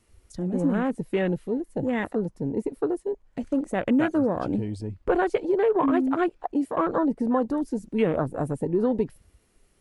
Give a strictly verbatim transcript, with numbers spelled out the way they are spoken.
Time, isn't yeah, it? It's Fiona Fullerton. Yeah. Fullerton. Is it Fullerton? I think so. Another one. Jacuzzi. But I, you know what? Mm. I, I, if I'm honest, because my daughter's, you know, as, as I said, it was all big